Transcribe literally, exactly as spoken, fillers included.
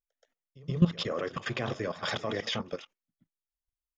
I ymlacio, roedd hoffi garddio a cherddoriaeth siambr.